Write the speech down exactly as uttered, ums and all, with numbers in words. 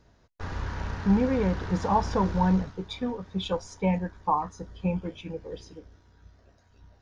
Myriad is also one of the two official standard fonts of Cambridge University.